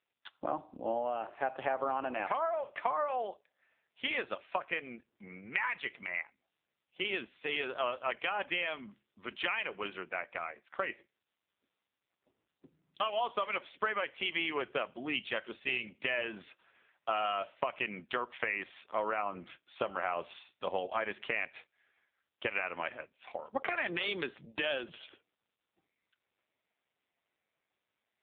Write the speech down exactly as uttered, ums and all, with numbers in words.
Well, we'll uh, have to have her on now. Carl, Carl, he is a fucking magic man. He is, he is a, a goddamn vagina wizard, that guy. It's crazy. Oh, also, I'm going to spray my T V with uh, bleach after seeing Dez uh, fucking derp face around Summer House. The whole, I just can't get it out of my head. It's horrible. What kind of name is Dez?